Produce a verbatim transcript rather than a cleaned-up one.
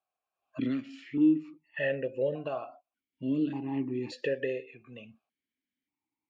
Ralph and Wanda all arrived yesterday evening.